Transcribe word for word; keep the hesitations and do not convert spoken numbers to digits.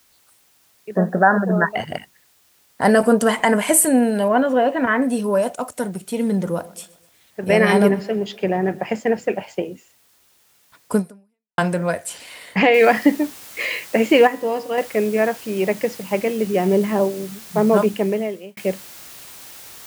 ايه ده، كنت بعمل شاطرة. مع انا كنت بح... انا بحس ان وانا صغيره كان عندي هوايات اكتر بكتير من دلوقتي. صدقني أنا يعني عندي انا نفس المشكلة، أنا باحس نفس الإحساس. كنت مهمة عن دلوقتي. أيوه. تحسي الواحد وهو صغير كان بيعرف يركّز في الحاجة اللي بيعملها وفاهمة بالظبط. وبيكمّلها للآخر.